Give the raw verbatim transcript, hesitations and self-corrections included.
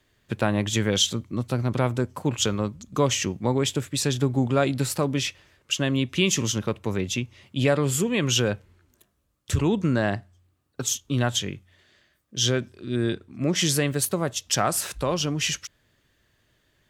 pytania, gdzie wiesz, to, no tak naprawdę, kurczę, no gościu, mogłeś to wpisać do Google'a i dostałbyś przynajmniej pięć różnych odpowiedzi i ja rozumiem, że trudne, znaczy inaczej, że y, musisz zainwestować czas w to, że musisz